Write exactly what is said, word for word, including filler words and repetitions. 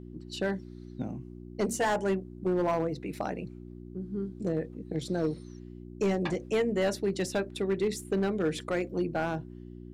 Sure. No. And sadly, we will always be fighting. Mm-hmm. There, there's no end in this. We just hope to reduce the numbers greatly by